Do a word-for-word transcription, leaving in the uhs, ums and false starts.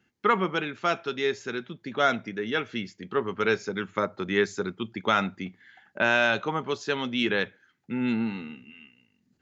proprio per il fatto di essere tutti quanti degli alfisti, proprio per essere il fatto di essere tutti quanti, eh, come possiamo dire, mh,